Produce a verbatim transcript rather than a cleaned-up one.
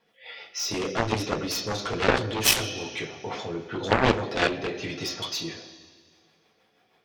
C'est un des établissements scolaires de Sherbrooke offrant le plus grand éventail d'activités sportives.